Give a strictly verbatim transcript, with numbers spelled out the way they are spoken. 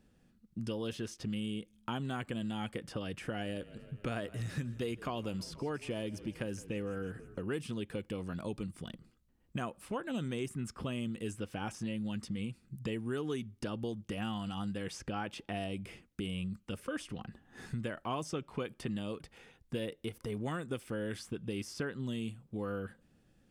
delicious to me. I'm not going to knock it till I try it, but they call them scorch eggs because they were originally cooked over an open flame. Now, Fortnum and Mason's claim is the fascinating one to me. They really doubled down on their Scotch egg being the first one. They're also quick to note that if they weren't the first, that they certainly were